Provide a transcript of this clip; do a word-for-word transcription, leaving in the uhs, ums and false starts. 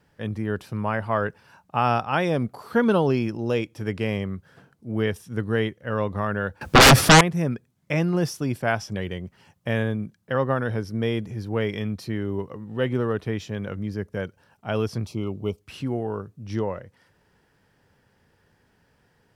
and dear to my heart. Uh, I am criminally late to the game with the great Errol Garner, but I find him endlessly fascinating. And Errol Garner has made his way into a regular rotation of music that I listen to with pure joy.